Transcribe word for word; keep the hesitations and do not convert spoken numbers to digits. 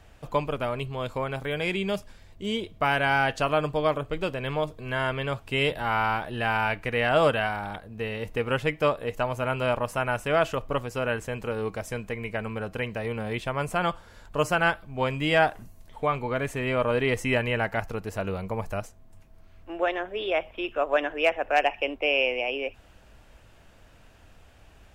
con protagonismo de jóvenes rionegrinos. Y para charlar un poco al respecto tenemos nada menos que a la creadora de este proyecto. Estamos hablando de Rosana Ceballos, profesora del Centro de Educación Técnica número treinta y uno de Villa Manzano. Rosana, buen día. Juan Cucarese, Diego Rodríguez y Daniela Castro te saludan. ¿Cómo estás? Buenos días, chicos. Buenos días a toda la gente de ahí de